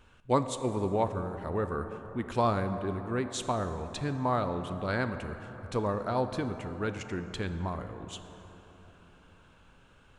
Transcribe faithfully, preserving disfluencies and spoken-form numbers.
Once over the water, however, we climbed in a great spiral ten miles in diameter until our altimeter registered ten miles.